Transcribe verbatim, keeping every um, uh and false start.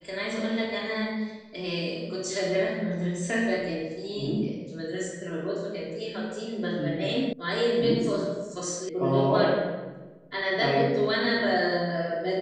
كان عايزة أقول لك أنا آآ كنت شغّالة في المدرسة، فكان في إمم. في مدرسة الروبوت، فكان في حاطين إمم. برلمان معيّن بين إمم. ف فصلين كلّهم آه. برّه. أنا ده أيوه. كنت وأنا ب ب